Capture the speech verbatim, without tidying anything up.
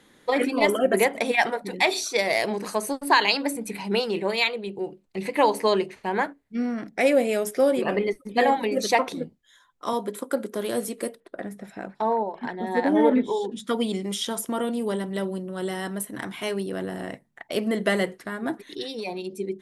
والله في حلو ناس والله. بس بجد هي ما بتبقاش متخصصة على العين، بس انت فاهماني اللي هو يعني بيبقوا الفكرة واصله لك، فاهمة؟ امم ايوه هي واصله لي، بيبقى ما بالنسبة هي الناس لهم اللي بتفكر. الشكل. اه بتفكر بالطريقه دي بجد بتبقى ناس تافهه قوي. اه بس انا هما ده مش بيبقوا. مش طويل، مش اسمراني ولا ملون ولا مثلا قمحاوي ولا ابن البلد، فاهمه؟ ايه يعني انت